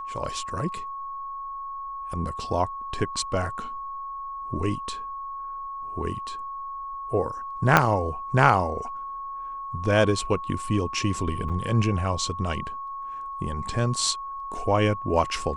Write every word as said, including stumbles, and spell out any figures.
Shall I strike? And the clock ticks back. Wait, wait, or now, now. That is what you feel chiefly in an engine house at night. The intense, quiet watchfulness